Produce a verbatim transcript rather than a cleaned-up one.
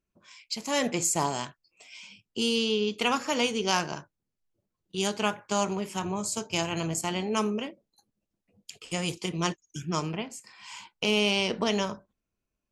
ya estaba empezada. Y trabaja Lady Gaga y otro actor muy famoso, que ahora no me sale el nombre, que hoy estoy mal con los nombres. Eh, bueno,